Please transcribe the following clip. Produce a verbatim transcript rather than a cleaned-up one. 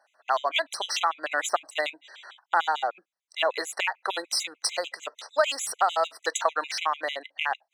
elemental shaman or something, um, you know, is that going to take the place of the totem shaman at